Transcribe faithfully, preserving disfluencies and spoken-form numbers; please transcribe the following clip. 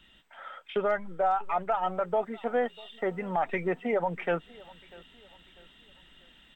সুতরাং আমরা আন্ডারডগ হিসেবে সেদিন মাঠে গেছি এবং খেলছি